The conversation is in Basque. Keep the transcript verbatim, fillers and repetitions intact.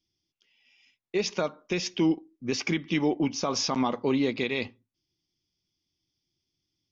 Ezta testu deskriptibo hutsal samar horiek ere.